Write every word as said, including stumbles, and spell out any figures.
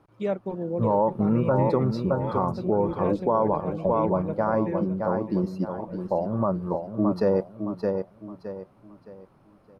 我五分鐘前行過土瓜灣花運街，見到電視台訪問羅姑姐。